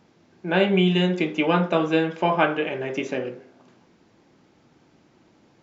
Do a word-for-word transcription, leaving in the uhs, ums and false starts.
nine million twenty one thousand four hundred and ninety seven